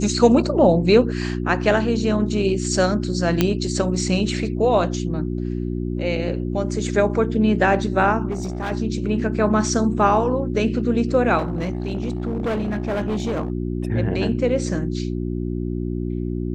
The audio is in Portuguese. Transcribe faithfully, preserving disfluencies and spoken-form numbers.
ficou muito bom, viu? Aquela região de Santos ali, de São Vicente, ficou ótima. É, quando você tiver oportunidade, vá visitar. A gente brinca que é uma São Paulo dentro do litoral, né? Tem de tudo ali naquela região. É bem interessante.